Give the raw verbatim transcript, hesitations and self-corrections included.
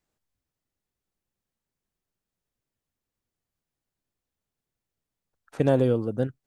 Finale yolladın.